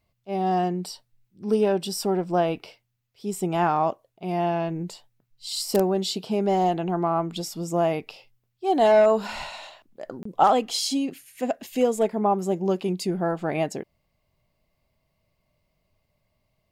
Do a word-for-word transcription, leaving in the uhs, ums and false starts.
and Leo just sort of like piecing out. And so when she came in and her mom just was like, you know, like she f- feels like her mom is like looking to her for answers.